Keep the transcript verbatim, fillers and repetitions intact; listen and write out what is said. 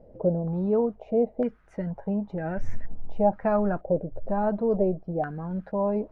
Ekonomio ĉefe centriĝas ĉirkaŭ la produktado de diamantoj,